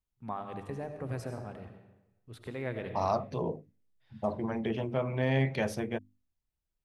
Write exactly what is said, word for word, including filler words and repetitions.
मांग रहे थे शायद प्रोफेसर हमारे। उसके लिए क्या करें? हाँ तो डॉक्यूमेंटेशन पे हमने कैसे क्या